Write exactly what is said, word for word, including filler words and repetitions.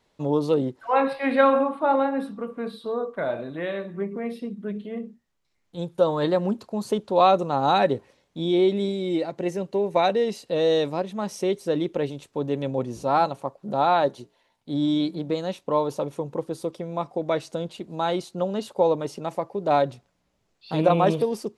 famoso aí. Eu acho que eu já ouviu falar nesse professor, cara. Ele é bem conhecido daqui. Então, ele é muito conceituado na área e ele apresentou várias, eh, vários macetes ali para a gente poder memorizar na faculdade e, e bem nas provas, sabe? Foi um professor que me marcou bastante, mas não na escola, mas sim na faculdade. Ainda mais Sim, pelo sotaque.